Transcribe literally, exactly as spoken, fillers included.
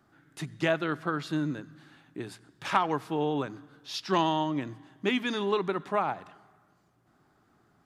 together person that is powerful and strong and maybe even a little bit of pride.